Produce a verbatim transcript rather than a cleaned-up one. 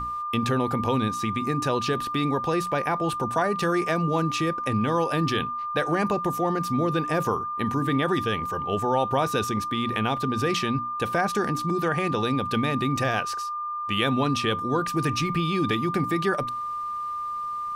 Internal components see the Intel chips being replaced by Apple's proprietary M one chip and Neural Engine that ramp up performance more than ever, improving everything from overall processing speed and optimization to faster and smoother handling of demanding tasks. The M one chip works with a G P U that you configure up